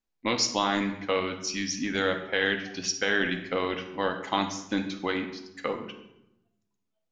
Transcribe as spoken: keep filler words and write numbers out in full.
Most line codes use either a paired disparity code or a constant weight code.